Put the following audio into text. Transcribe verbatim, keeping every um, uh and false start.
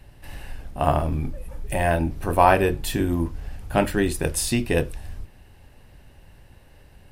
um, and provided to countries that seek it